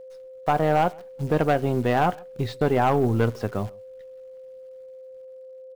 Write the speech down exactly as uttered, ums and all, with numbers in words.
Pare bat berba egin behar historia hau ulertzeko.